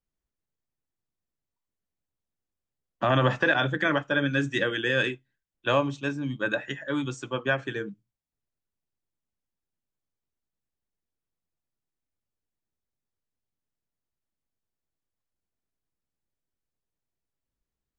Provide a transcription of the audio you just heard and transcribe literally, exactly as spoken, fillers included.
اه انا بحترم على فكره، انا بحترم الناس دي قوي، اللي هي ايه، اللي هو مش لازم يبقى دحيح قوي بس بقى بيعرف يلم.